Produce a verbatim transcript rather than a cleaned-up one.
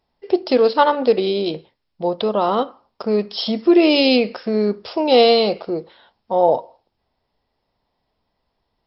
피티로 사람들이 뭐더라? 그 지브리 그 풍의 그, 어,